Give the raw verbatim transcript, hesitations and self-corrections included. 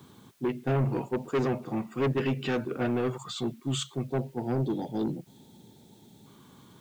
Les timbres représentant Frédérica de Hanovre sont tous contemporains de la reine.